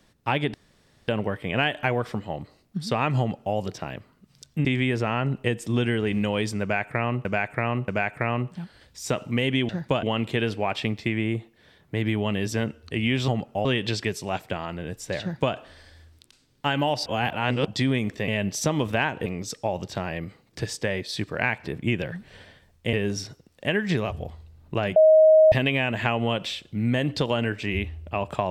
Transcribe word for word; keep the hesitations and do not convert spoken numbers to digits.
I get done working, and I, I work from home. Mm-hmm. So I'm home all the time. T V is on. It's literally noise in the background, the background, the background. Yep. So maybe, sure. but one kid is watching T V. Maybe one isn't. It usually home, all it just gets left on and it's there. Sure. But I'm also at, I'm doing things, and some of that things all the time to stay super active either mm-hmm. is energy level. Like depending on how much mental energy I'll call